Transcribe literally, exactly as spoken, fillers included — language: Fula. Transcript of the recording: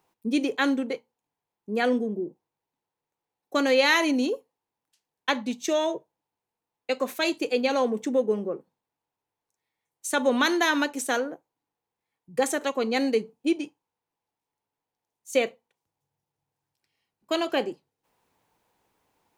jiɗi andude ñalngu ngu kono yaari ni addi coow e ko fayti e ñalawma cubagol ngol sabu manda Macky Sall gasata ko ñande ɗiɗi seet kono kadi